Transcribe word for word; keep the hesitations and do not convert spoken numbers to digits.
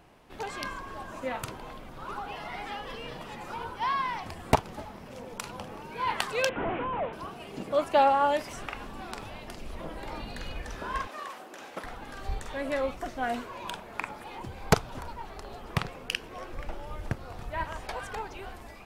Yeah. Let's go, Alex. Right here, let's push nine.